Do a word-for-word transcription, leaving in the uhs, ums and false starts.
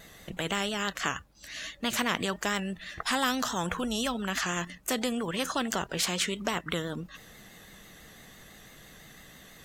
เป็นไปได้ยากค่ะในขณะเดียวกันพลังของทุนนิยมนะคะจะดึงดูดให้คนกลับไปใช้ชีวิตแบบเดิม